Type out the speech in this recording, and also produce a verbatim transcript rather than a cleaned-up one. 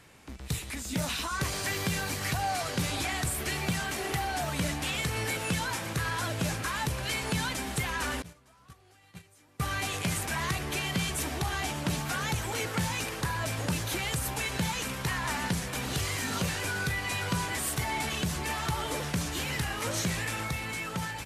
Cause you're hot and you're cold, you're yes then you're no, you're in then you're out, you're up then you're down. Right is back and it's white, we fight, we break up, we kiss, we make up. You, you don't really wanna stay, no, you, you don't really wanna